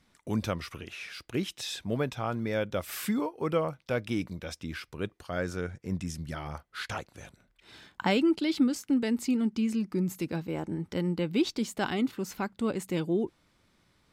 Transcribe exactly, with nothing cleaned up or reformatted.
Unterm Strich spricht momentan mehr dafür oder dagegen, dass die Spritpreise in diesem Jahr steigen werden? Eigentlich müssten Benzin und Diesel günstiger werden, denn der wichtigste Einflussfaktor ist der Roh-